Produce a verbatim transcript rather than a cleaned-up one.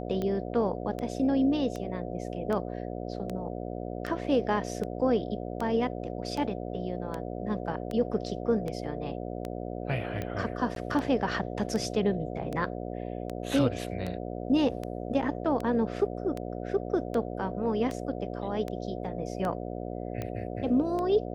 っていうと、私のイメージなんですけど、そのカフェがすごいいっぱいあっておしゃれっていうのはなんかよく聞くんですよね。はいはいはい。カ、カフェが発達してるみたいな。そうですね。ね、であとあの服服とかも安くて可愛いって聞いたんですよ。でもう一